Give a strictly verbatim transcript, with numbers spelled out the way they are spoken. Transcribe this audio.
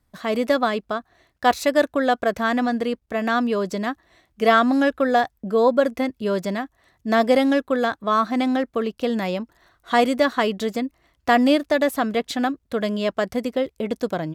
ഹരിതവായ്പ, കർഷകർക്കുള്ള പ്രധാനമന്ത്രി പ്രണാം യോജന, ഗ്രാമങ്ങൾക്കുള്ള ഗോബർധൻ യോജന, നഗരങ്ങൾക്കുള്ള വാഹനങ്ങൾ പൊളിക്കൽ നയം, ഹരിത ഹൈഡ്രജൻ, തണ്ണീർത്തട സംരക്ഷണം തുടങ്ങിയ പദ്ധതികൾ എടുത്തുപറഞ്ഞു.